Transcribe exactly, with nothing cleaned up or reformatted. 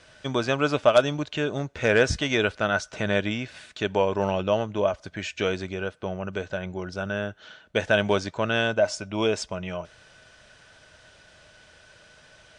این بازی هم رضا فقط این بود که اون پرس که گرفتن از تنریف که با رونالدو هم دو هفته پیش جایزه گرفت به عنوان بهترین گلزن بهترین بازیکن دست دو اسپانیا.